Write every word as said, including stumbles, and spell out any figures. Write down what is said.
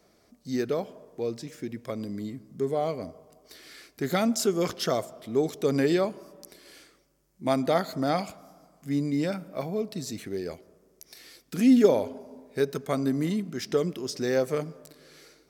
Jedoch wollte sich für die Pandemie bewahren. Die ganze Wirtschaft lag da näher. Man dachte mehr, wie nie erholt die sich wieder. Drei Jahre hätte die Pandemie bestimmt aus Leben